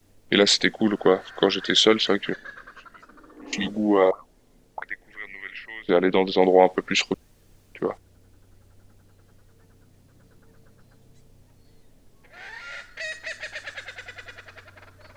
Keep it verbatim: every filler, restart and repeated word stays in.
Et là, c'était cool, quoi. Quand j'étais seul, c'est vrai que j'ai le goût à, à découvrir de nouvelles choses et aller dans des endroits un peu plus reculés, tu vois.